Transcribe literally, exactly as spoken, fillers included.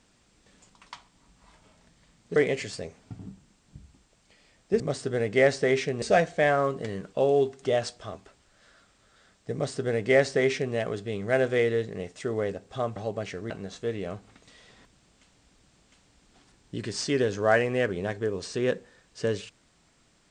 Very interesting. This must have been a gas station. This I found in an old gas pump. There must have been a gas station that was being renovated and they threw away the pump. A whole bunch of in this video. You can see there's writing there, but you're not going to be able to see it. It says